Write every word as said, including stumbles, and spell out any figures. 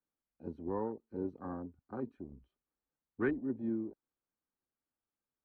as well as on iTunes. Rate, review,